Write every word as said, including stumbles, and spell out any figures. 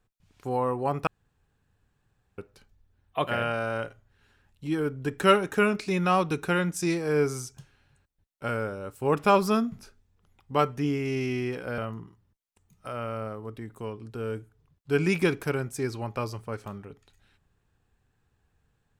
for one thousand. Okay. Uh, you the cur- currently now the currency is uh four thousand, but the um uh what do you call the the legal currency is one thousand five hundred.